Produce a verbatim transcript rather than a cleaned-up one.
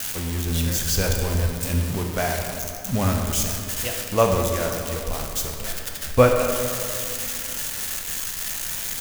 or using sure. success point and, and look back one hundred percent. Yeah. Love those guys at Geoponics. So. But